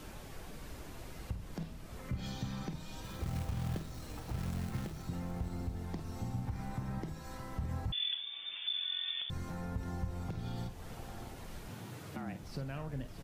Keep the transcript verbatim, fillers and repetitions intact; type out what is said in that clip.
All right, so now we're gonna